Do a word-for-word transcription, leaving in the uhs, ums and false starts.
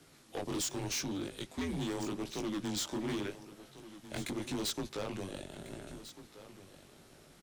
opere sconosciute, e quindi è un repertorio che devi scoprire, anche per chi va a ascoltarlo è